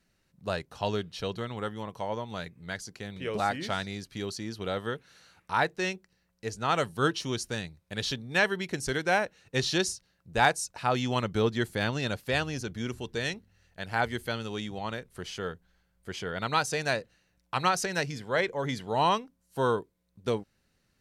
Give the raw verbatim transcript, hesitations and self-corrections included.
like colored children, whatever you want to call them, like Mexican, P O Cs? Black, Chinese, P O Cs, whatever. I think it's not a virtuous thing, and it should never be considered that. It's just that's how you want to build your family, and a family is a beautiful thing, and have your family the way you want it, for sure, for sure. And I'm not saying that I'm not saying that he's right or he's wrong for the